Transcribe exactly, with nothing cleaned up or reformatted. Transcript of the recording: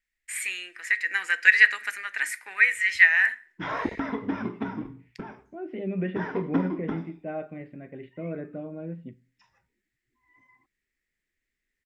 Sim, com certeza. Não, os atores já estão fazendo outras coisas já. Assim, não deixa de ser bom, porque a gente tá conhecendo aquela história e tal, mas assim,